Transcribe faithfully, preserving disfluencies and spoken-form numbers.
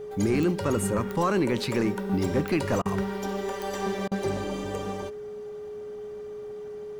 மேலும் பல சிறப்பான நிகழ்ச்சிகளை நீங்கள் கேட்கலாம்.